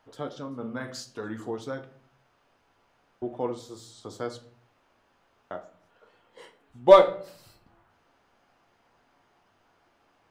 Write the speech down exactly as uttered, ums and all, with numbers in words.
touchdown the next thirty-four seconds. We'll call this a success. But